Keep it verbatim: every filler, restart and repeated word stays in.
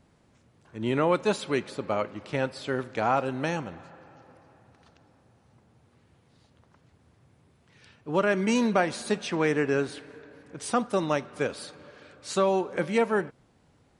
And you know what this week's about. You can't serve God and mammon. What I mean by situated is, it's something like this. So have you ever